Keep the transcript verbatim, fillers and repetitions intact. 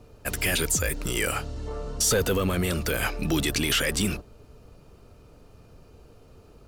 откажется от нее. С этого момента будет лишь один